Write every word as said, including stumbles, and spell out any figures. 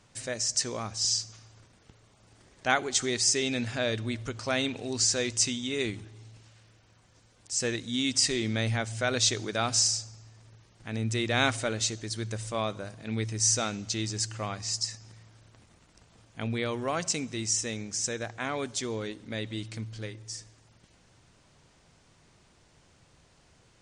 manifest to us. That which we have seen and heard we proclaim also to you, so that you too may have fellowship with us. And indeed our fellowship is with the Father and with his Son, Jesus Christ. And we are writing these things so that our joy may be complete.